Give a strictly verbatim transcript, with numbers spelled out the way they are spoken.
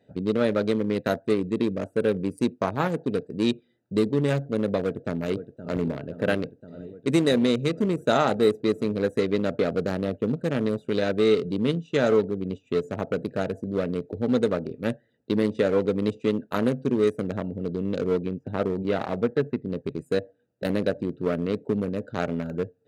විඳිනවායි වගේම මේ තත්ත්වය ඉදිරි වසර විසිපහ ඇතුළතදී දෙගුණයක් වන බවට තමයි අනුමාන කරන්නේ. ඉතින් මේ හේතු නිසා අද එස් බී එස් සිංහල සේවයෙන් අපි අවධානයක් යොමු කරන්නේ ඕස්ට්‍රේලියාවේ ඩිමෙන්ෂියා රෝග විනිශ්චය සහ ප්‍රතිකාර සිදුවන්නේ කොහොමද වගේම ඩිමෙන්ෂියා රෝග විනිශ්චයෙන් අනතුරු වේ සඳහා මුහුණ දුන්න රෝගීන් සහ රෝගියා අවට සිටින පිරිස දැනගත යුතු වන්නේ කුමන කාරණාද